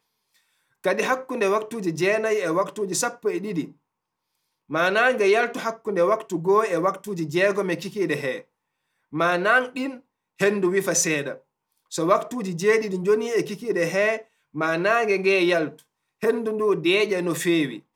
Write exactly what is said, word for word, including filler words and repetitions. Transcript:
kadi hakkunde waktuji jeenayi e waktuji sappo e ɗiɗi manange yaltu hakkunde waktu goo e waktuji jeegom e kikiɗe he manan ɗin hendu wifa seeɗa so waktuji jeeɗiɗi joni e kikiɗe he manange nge yaltu hendu ndu deeƴa no feewi